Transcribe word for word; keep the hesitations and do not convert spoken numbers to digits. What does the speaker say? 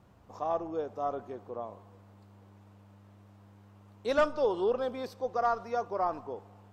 बुखार हुए तारक कुरान। इल्म तो हुजूर ने भी इसको करार दिया कुरान को।